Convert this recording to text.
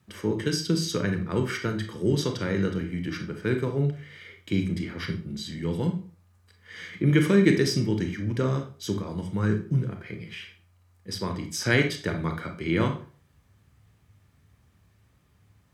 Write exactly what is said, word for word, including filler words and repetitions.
vor Christus zu einem Aufstand großer Teile der jüdischen Bevölkerung gegen die herrschenden Syrer. Im Gefolge dessen wurde Juda sogar nochmal unabhängig. Es war die Zeit der Makkabäer,